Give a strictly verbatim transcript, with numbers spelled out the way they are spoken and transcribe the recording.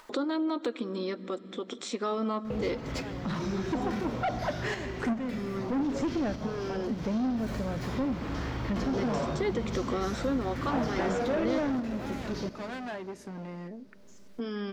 大人になった時にやっぱちょっと違うなって근데 본질이야.되는 것도 가지고 괜찮더라고요. ちっちゃい時とかそういうの分かんないですよね。分からないですよね。うん。